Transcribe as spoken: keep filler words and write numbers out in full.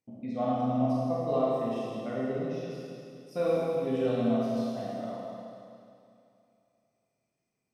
is one of the most popular fish and very delicious, so usually not to spend well.